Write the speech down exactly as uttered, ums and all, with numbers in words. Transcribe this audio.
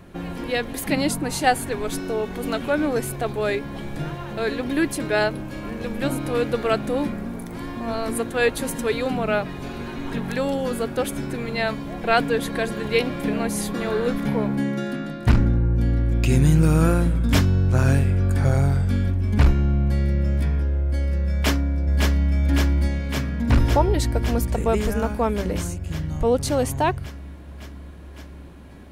Я бесконечно счастлива, что познакомилась с тобой. Люблю тебя, люблю за твою доброту, за твое чувство юмора. Люблю за то, что ты меня радуешь каждый день, приносишь мне улыбку. Give me love like her. Помнишь, как мы с тобой познакомились? Получилось так,